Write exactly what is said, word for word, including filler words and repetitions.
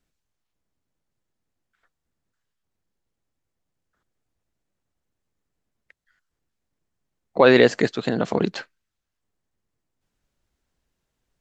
¿Cuál dirías que es tu género favorito?